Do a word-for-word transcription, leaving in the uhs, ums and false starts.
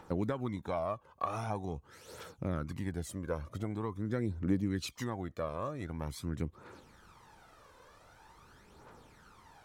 오다 보니까 아 하고 아, 느끼게 됐습니다. 그 정도로 굉장히 라디오에 집중하고 있다 이런 말씀을 좀